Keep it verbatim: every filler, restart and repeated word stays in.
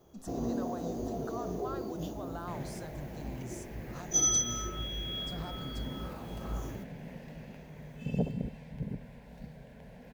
In a way, you think, God, why would you allow certain things happen to me, to happen to me?